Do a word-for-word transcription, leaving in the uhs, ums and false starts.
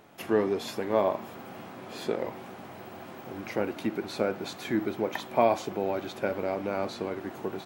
throw this thing off. So I'm trying to keep it inside this tube as much as possible. I just have it out now so I can record this.